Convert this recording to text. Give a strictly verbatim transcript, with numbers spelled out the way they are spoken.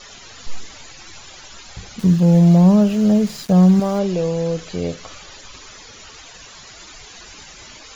бумажный самолетик.